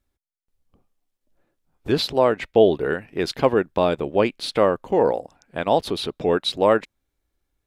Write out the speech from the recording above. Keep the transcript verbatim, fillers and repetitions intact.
This large boulder is covered by the white star coral and also supports large